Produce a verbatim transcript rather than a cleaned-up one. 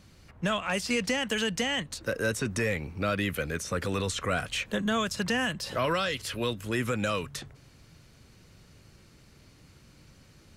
No, I see a dent. There's a dent. Th that's a ding. Not even. It's like a little scratch. No, it's a dent. All right. We'll leave a note.